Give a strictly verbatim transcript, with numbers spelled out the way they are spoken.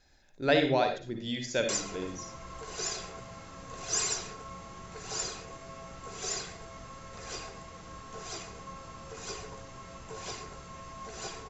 Lay white with U seven, please.